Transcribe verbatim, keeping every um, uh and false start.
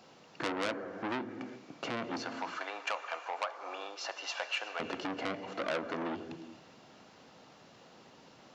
Correct. Root care is a fulfilling job and provide me satisfaction when taking care of the elderly.